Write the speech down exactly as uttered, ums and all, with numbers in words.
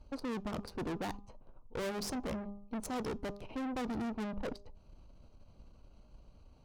puzzle box with a rat, or something, inside it that came by the evening post.